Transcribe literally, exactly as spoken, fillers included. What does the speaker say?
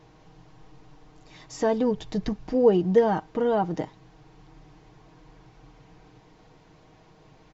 Салют, ты тупой, да, правда.